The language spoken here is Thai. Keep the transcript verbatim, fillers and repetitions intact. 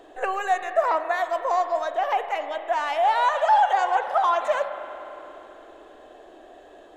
รู้เลยเดี๋ยวถามแม่กับพ่อก็ว่าจะให้แต่งวันไหนอ่ะเดี๋ยววันขอฉัน